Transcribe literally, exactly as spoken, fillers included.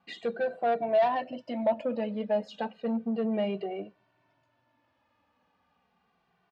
Die Stücke folgen mehrheitlich dem Motto der jeweils stattfindenden May Day.